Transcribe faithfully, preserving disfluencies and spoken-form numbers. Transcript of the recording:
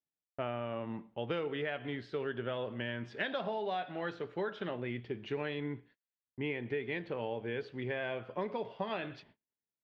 Um, although we have new solar developments and a whole lot more. So fortunately, to join me and dig into all this, we have Uncle Hunt.